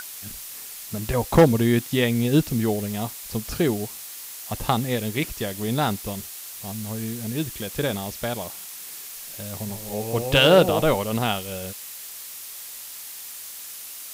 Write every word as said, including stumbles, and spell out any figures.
Men då kommer det ju ett gäng utomjordingar som tror att han är den riktiga Green Lantern. Han har ju en utklädd till det när han spelar eh, honom. Och, och dödar då den här... Eh,